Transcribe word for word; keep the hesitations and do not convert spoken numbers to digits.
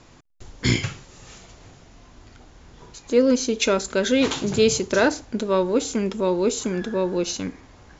сделай сейчас скажи десять раз два восемь два восемь два восемь